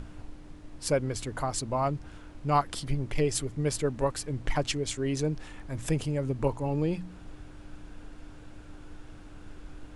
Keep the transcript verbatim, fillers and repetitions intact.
said Mister Casaubon, not keeping pace with Mister Brooks' impetuous reason and thinking of the book only.